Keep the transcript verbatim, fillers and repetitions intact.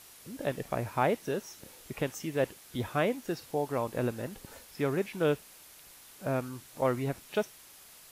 And if I hide this, you can see that behind this foreground element, the original, um, or we have just